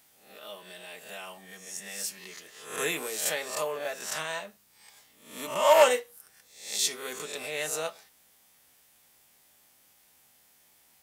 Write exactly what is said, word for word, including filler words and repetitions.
Oh man, I, I don't remember his name. That's ridiculous. But anyway, the trainer told him at the time, "You blowing it." And Sugar Ray put them hands up.